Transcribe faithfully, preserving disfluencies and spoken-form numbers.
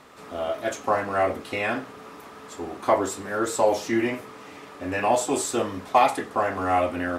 uh, etch primer out of a can. So we'll cover some aerosol shooting, and then also some plastic primer out of an aerosol